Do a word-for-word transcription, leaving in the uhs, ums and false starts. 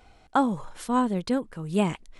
"Oh, Father, don't go yet.